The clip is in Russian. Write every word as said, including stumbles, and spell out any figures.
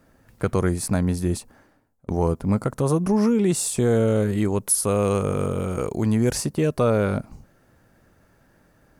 который с нами здесь. Вот, мы как-то задружились, и вот с университета